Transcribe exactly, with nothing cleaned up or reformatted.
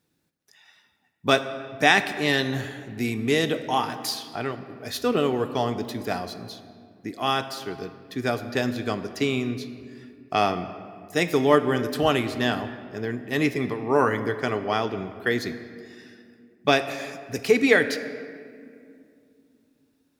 But back in the mid-aughts, I don't, I still don't know what we're calling the two thousands, the aughts or the twenty tens, we call them the teens. Um, thank the Lord we're in the twenties now, and they're anything but roaring. They're kind of wild and crazy. But the K B R T,